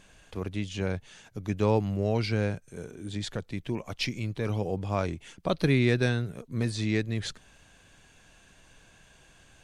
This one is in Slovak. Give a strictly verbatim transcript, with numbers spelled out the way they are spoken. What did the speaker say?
tvrdiť, že kto môže získať titul a či Inter ho obhájí. Patrí jeden medzi jedným z